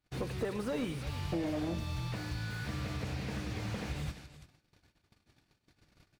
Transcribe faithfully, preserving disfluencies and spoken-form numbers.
O que temos aí. É.